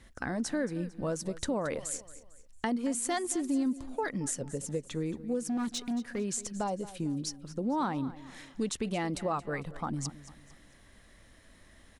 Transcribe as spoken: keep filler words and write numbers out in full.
Clarence Hervey was victorious, and his sense of the importance of this victory was much increased by the fumes of the wine, which began to operate upon his